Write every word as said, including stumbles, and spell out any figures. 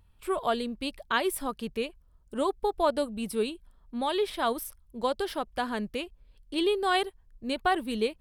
অর্থ অলিম্পিক আইস হকিতে রৌপ্য পদক বিজয়ী মলি শাউস গত সপ্তাহান্তে ইলিনয়ের নেপারভিলে